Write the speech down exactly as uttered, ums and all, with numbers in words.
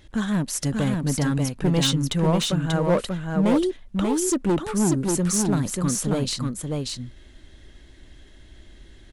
perhaps to beg Madame's permission to offer her what may possibly prove some slight consolation.